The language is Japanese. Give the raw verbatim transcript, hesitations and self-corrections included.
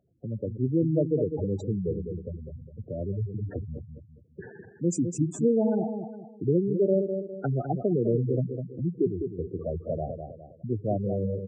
なんか自分だけで楽しんでるみたいなことありますね。もし実は、連ドラ、あの、朝の連ドラ見てる人とかいたら、僕あの、